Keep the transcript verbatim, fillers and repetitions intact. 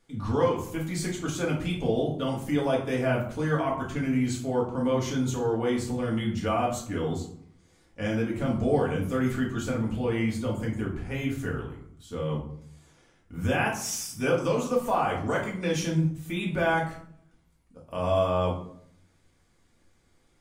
growth. fifty-six percent of people don't feel like they have clear opportunities for promotions or ways to learn new job skills, and they become bored. And thirty-three percent of employees don't think they're paid fairly. So that's those are the five: recognition, feedback, uh,